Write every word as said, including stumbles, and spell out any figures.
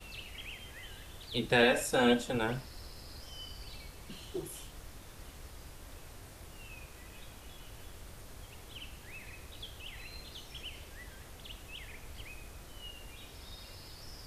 Interessante, né?